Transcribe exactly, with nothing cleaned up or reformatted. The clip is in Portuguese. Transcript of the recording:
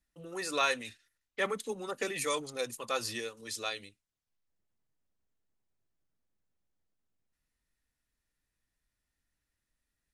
como um slime. Que é muito comum naqueles jogos, né, de fantasia, um slime.